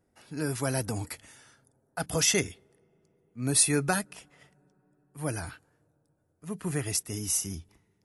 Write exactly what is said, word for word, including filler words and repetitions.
Le voilà donc. Approchez. Monsieur Bach, voilà. Vous pouvez rester ici.